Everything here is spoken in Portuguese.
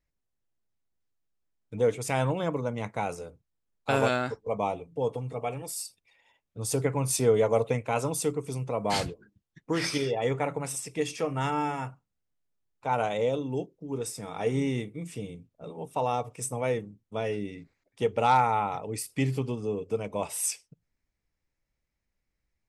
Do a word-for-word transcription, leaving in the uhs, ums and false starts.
Entendeu? Tipo assim, ah, eu não lembro da minha casa. Agora que Aham. eu trabalho. Pô, eu tô no trabalho, eu não, s- eu não sei o que aconteceu. E agora eu tô em casa, eu não sei o que eu fiz no trabalho. Por quê? Aí o cara começa a se questionar. Cara, é loucura, assim, ó. Aí, enfim, eu não vou falar, porque senão vai, vai quebrar o espírito do, do, do negócio.